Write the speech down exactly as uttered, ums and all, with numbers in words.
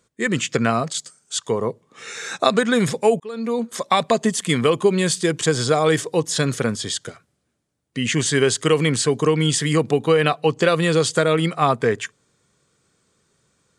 Je mi čtrnáct, skoro, a bydlím v Oaklandu, v apatickém velkoměstě přes záliv od San Francisca. Píšu si ve skrovném soukromí svýho pokoje na otravně zastaralým átéčku.